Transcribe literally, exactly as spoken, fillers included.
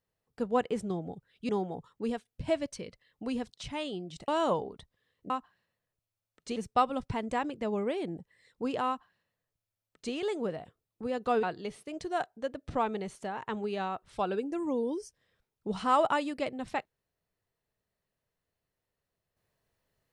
Because what is normal? You normal. We have pivoted. We have changed the world. This bubble of pandemic that we're in, we are dealing with it. We are going, uh, listening to the, the, the Prime Minister, and we are following the rules. Well, how are you getting affected?